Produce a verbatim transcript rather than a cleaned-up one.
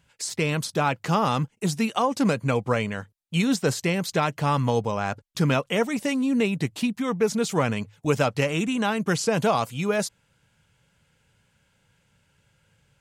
Stamps dot com is the ultimate no-brainer. Use the Stamps dot com mobile app to mail everything you need to keep your business running with up to eighty-nine percent off U S